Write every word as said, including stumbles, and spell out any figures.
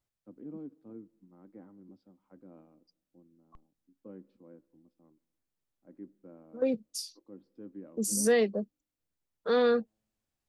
طب ايه رأيك طيب ما اجي اعمل مثلا حاجة تكون آه، دايت شوية، تكون مثلا اجيب آه، ويت؟ سكر ستيفيا او كده. ازاي ده؟ امم